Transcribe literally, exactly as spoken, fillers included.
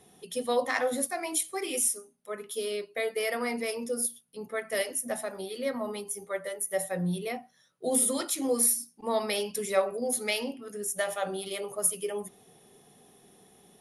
e que voltaram justamente por isso, porque perderam eventos importantes da família, momentos importantes da família, os últimos momentos de alguns membros da família não conseguiram